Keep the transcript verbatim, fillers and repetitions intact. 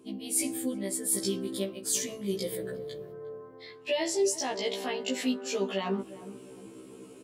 the basic food necessity became extremely difficult. President started Find to Feed program